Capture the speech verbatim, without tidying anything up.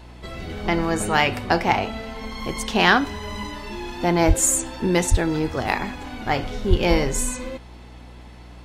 and was like, okay, it's camp, then it's Mister Mugler. Like, he is